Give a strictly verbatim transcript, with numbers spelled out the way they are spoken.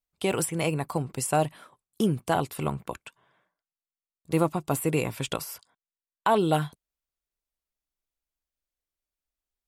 och sina egna kompisar, inte allt för långt bort. Det var pappas idé förstås. Alla